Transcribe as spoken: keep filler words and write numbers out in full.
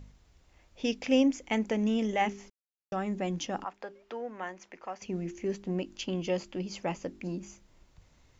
He claims Anthony left the joint venture after two months because he refused to make changes to his recipes.